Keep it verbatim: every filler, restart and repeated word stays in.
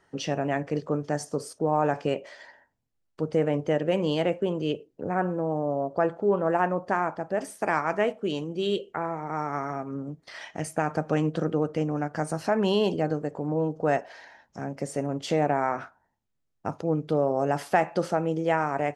c'era neanche il contesto scuola che poteva intervenire, quindi l'hanno, qualcuno l'ha notata per strada e quindi ha, è stata poi introdotta in una casa famiglia dove comunque, anche se non c'era appunto l'affetto familiare,